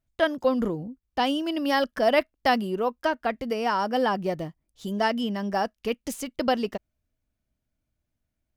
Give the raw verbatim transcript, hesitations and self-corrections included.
ಅಷ್ಟನ್ಕೊಂಡ್ರೂ thiamine ಮ್ಯಾಲ್ ಕರೆಕ್ಟಾಗಿ ರೊಕ್ಕಾ ಕಟ್ಟದೇ ಆಗಲ್ಲಾಗ್ಯಾದ ಹಿಂಗಾಗಿ ನಂಗ ಕೆಟ್ ಸಿಟ್ ಬರ್ಲಿಕತ್ತದ.